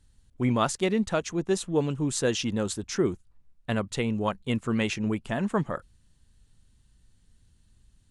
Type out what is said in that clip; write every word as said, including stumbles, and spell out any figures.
We must get in touch with this woman who says she knows the truth and obtain what information we can from her.